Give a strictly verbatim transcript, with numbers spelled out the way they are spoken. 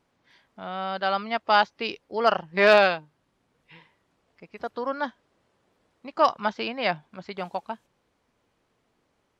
Uh, dalamnya pasti ular. Ya. Yeah. Oke, kita turun lah. Ini kok masih ini ya? Masih jongkok kah?